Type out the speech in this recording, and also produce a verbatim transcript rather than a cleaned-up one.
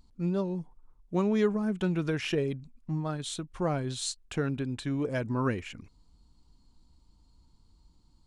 No, when we arrived under their shade, my surprise turned into admiration.